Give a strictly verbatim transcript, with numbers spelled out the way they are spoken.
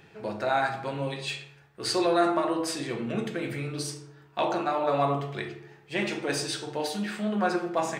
Boa tarde, boa noite. Eu sou Leonardo Maroto, sejam muito bem-vindos ao canal Léo Maroto Play. Gente, eu peço desculpa ao som de fundo, mas eu vou passar